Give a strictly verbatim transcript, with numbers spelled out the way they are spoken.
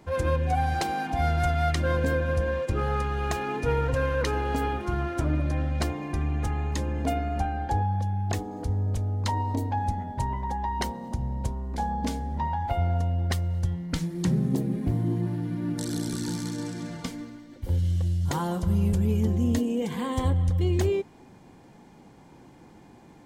Are we really happy?